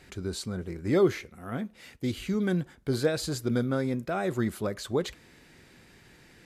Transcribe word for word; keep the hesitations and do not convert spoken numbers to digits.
to the salinity of the ocean, all right? The human possesses the mammalian dive reflex, which